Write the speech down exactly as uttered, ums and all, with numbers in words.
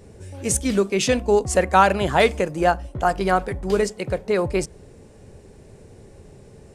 इसकी लोकेशन को सरकार ने हाइड कर दिया ताकि यहाँ पे टूरिस्ट इकट्ठे होकर